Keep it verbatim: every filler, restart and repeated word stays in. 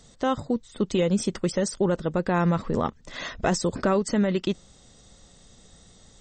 და ხუთსუთიანი სიტყვისას ყურადღება გაამახვილა. პასუხგაუცემელი